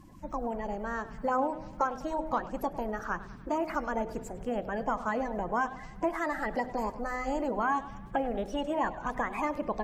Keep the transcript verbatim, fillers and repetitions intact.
ไม่กังวลอะไรมากแล้วตอนที่ก่อนที่จะเป็นนะคะได้ทำอะไรผิดสังเกตมาหรือเปล่าคะอย่างแบบว่าได้ทานอาหารแปลกๆไหมหรือว่าไปอยู่ในที่ที่แบบอากาศแห้งผิดปก